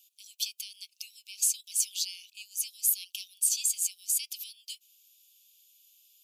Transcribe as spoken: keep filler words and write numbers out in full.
Rue piétonne de Robertson-Bas-sur-Gers et au zéro cinq quarante-six zéro sept vingt-deux.